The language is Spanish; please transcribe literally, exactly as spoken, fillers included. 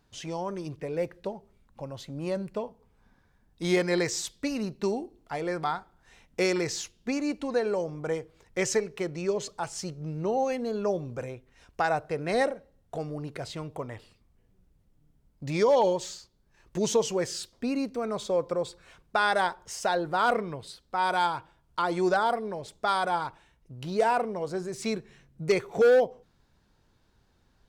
intelecto, conocimiento. Y en el espíritu, ahí les va, el espíritu del hombre es el que Dios asignó en el hombre para tener comunicación con él. Dios puso su espíritu en nosotros para salvarnos, para ayudarnos, para guiarnos. Es decir, dejó